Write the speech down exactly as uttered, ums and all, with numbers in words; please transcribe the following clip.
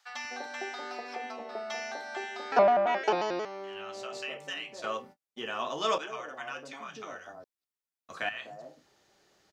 You know, so same thing. So, you know, a little bit harder, but not too much harder. Okay?